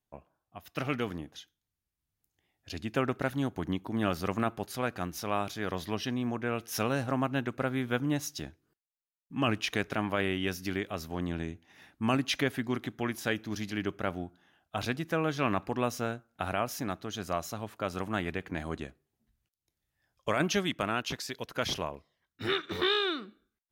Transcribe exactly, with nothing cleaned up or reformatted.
a vtrhl dovnitř. Ředitel dopravního podniku měl zrovna po celé kanceláři rozložený model celé hromadné dopravy ve městě. Maličké tramvaje jezdily a zvonily, maličké figurky policajtů řídily dopravu a ředitel ležel na podlaze a hrál si na to, že zásahovka zrovna jede k nehodě. Oranžový panáček si odkašlal.